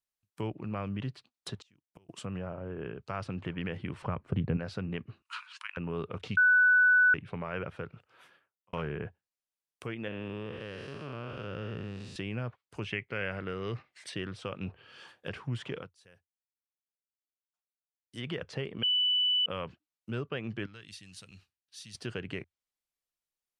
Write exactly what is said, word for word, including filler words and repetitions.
bog, en meget meditativ bog, som jeg øh, bare sådan blev ved med at hive frem, fordi den er så nem på en eller anden måde at kigge i, for mig i hvert fald. Og øh, på en af øh, senere projekter, jeg har lavet til sådan at huske at tage, ikke at tage, men at medbringe billeder i sin sådan sidste redigering